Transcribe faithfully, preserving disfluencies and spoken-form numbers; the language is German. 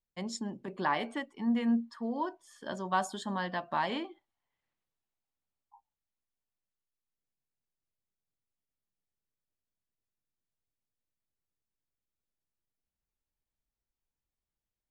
Menschen begleitet in den Tod? Also warst du schon mal dabei?